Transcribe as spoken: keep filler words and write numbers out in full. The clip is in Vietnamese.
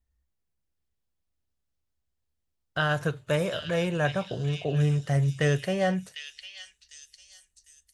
À, thực tế ở đây là nó cũng cũng hình thành từ cái anh